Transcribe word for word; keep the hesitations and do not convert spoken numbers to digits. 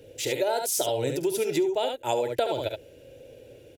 सुशेगाद सावळेंत बसून जेवपाक आवडटा म्हाका.